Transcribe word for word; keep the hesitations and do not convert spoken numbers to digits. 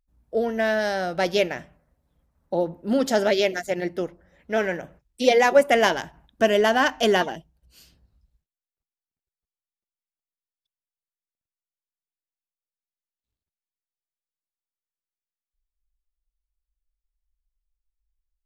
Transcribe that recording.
una ballena o muchas ballenas en el tour. No, no, no. Y el agua está helada, pero helada, helada.